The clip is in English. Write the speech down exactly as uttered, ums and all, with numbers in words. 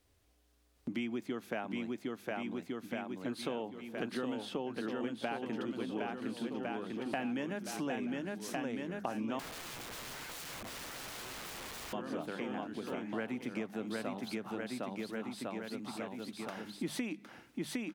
Be with your family. Be with your family. Be with your family. And so the German soldier went back into the back into the back. And minutes later, minutes later, another came up with them, ready to give them, ready to give them, ready to give, ready to give themselves. You see, you see.